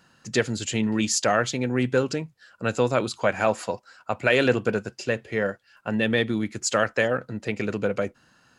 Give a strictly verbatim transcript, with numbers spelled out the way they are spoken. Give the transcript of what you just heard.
the difference between restarting and rebuilding. And I thought that was quite helpful. I'll play a little bit of the clip here, and then maybe we could start there and think a little bit about